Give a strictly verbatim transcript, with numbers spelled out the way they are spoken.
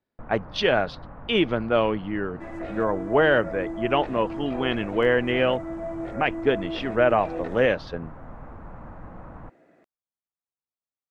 I just, even though you're you're aware of it, you don't know who, when, and where, Neil. My goodness, you read off the list, and